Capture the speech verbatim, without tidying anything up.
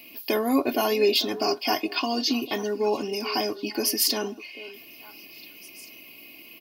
thorough evaluation of bobcat ecology and their role in the Ohio ecosystem,